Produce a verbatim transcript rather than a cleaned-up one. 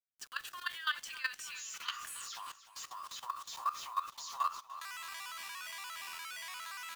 Which one would you like to go to next?